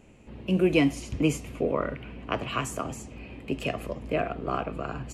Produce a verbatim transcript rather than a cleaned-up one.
ingredients list for uh, the hot sauce. Be careful. There are a lot of uh,